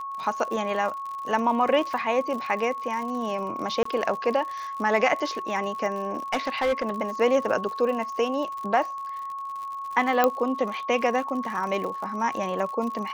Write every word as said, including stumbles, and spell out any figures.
حصل يعني لو لما مريت في حياتي بحاجات يعني مشاكل او كده ما لجأتش، يعني كان اخر حاجه كانت بالنسبه لي هتبقى الدكتور النفساني، بس انا لو كنت محتاجه ده كنت هعمله، فاهمه؟ يعني لو كنت محتاجه